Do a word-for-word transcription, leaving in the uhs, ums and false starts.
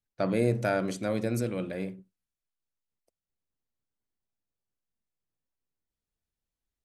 طب ايه انت مش ناوي تنزل ولا ايه؟